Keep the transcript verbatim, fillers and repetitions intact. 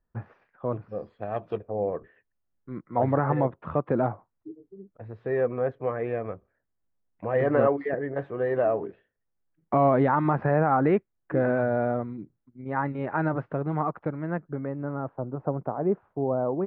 بس خالص. صعبت الحوار. م- عمرها ما أساسية. بتخطي القهوة. أساسية بناس معينة، معينة أوي، بالظبط. يعني ناس قليلة أوي. اه يا عم هسهلها عليك. آم، يعني انا بستخدمها اكتر منك بما ان انا في هندسة وانت عارف و...